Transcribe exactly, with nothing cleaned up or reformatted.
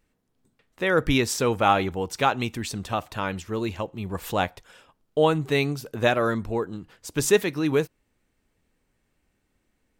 Therapy is so valuable. It's gotten me through some tough times, really helped me reflect on things that are important, specifically with